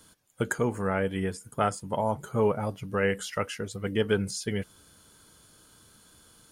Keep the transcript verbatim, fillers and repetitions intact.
A covariety is the class of all coalgebraic structures of a given signature.